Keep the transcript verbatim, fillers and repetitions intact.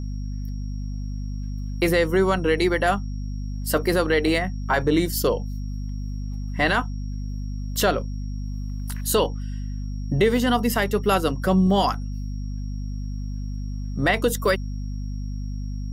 Is everyone ready बेटा? सबके सब रेडी है? आई बिलीव सो, है ना? चलो, सो division of the cytoplasm, come on. मैं कुछ क्वेश्चन